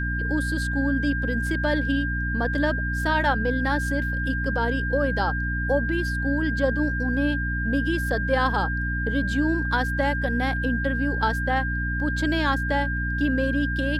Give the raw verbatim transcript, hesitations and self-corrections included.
उस स्कूल दी प्रिंसिपल ही मतलब साढ़ा मिलना सिर्फ इक बारी होए दा ओह् बी स्कूल जदूं उ'नें मिगी सद्देआ हा रिज्यूम आस्तै कन्नै इंटरव्यू आस्तै पुच्छने आस्तै कि मेरी केह्